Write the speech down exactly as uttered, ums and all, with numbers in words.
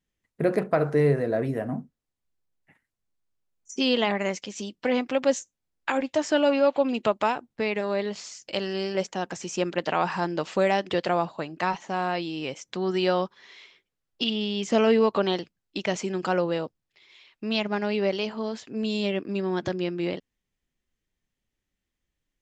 Creo que es parte de la vida, ¿no? Sí, la verdad es que sí. Por ejemplo, pues ahorita solo vivo con mi papá, pero él, es- él está casi siempre trabajando fuera. Yo trabajo en casa y estudio y solo vivo con él y casi nunca lo veo. Mi hermano vive lejos, mi, her- mi mamá también vive